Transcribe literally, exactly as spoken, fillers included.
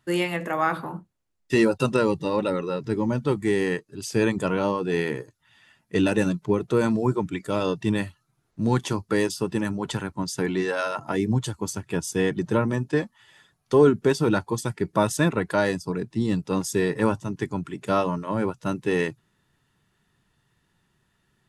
día en el trabajo. Sí, bastante agotador, la verdad. Te comento que el ser encargado de el área en el puerto es muy complicado. Tienes mucho peso, tienes mucha responsabilidad, hay muchas cosas que hacer. Literalmente, todo el peso de las cosas que pasen recaen sobre ti, entonces es bastante complicado, ¿no? Es bastante